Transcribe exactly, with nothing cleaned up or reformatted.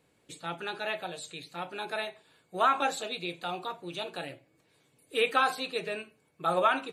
स्थापना करें, कलश की स्थापना करें, वहां पर सभी देवताओं का पूजन करें। एकादशी के दिन भगवान की